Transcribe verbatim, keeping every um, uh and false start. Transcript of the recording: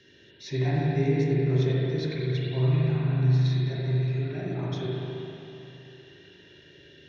Seran idees de projectes que responen a una necessitat de millora al sector.